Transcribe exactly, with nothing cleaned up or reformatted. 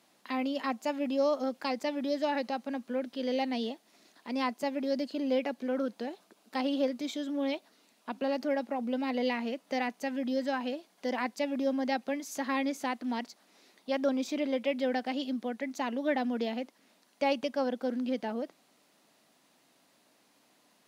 आणि आजचा व्हिडिओ कालचा व्हिडिओ जो आहे तो आपण अपलोड केलेला नाही आहे आणि आजचा व्हिडिओ देखील लेट अपलोड होतो आहे. काही हेल्थ इश्यूजमुळे आपल्याला थोडा प्रॉब्लेम आलेला आहे. तर आजचा व्हिडिओ जो आहे तर आजच्या व्हिडिओमध्ये आपण सहा आणि सात मार्च या दोन्हीशी रिलेटेड जेवढा काही इम्पॉर्टंट चालू घडामोडी आहेत त्या इथे कव्हर करून घेत आहोत.